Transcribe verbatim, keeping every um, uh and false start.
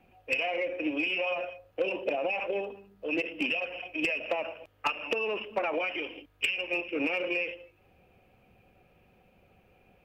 será retribuida con trabajo, honestidad y lealtad. A todos los paraguayos quiero mencionarles